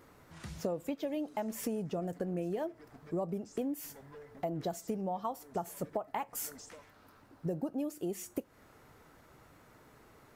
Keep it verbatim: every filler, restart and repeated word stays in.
So featuring M C Jonathan Mayer, Robin Ince, and Justin Morehouse plus support acts. The good news is